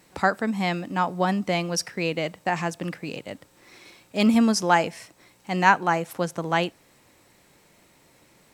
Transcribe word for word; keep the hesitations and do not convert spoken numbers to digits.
Apart from him, not one thing was created that has been created. In him was life, and that life was the light